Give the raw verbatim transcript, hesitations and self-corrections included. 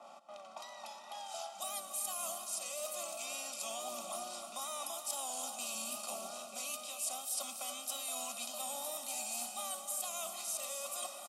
Some friends or you'll be lonely. Once I was seven.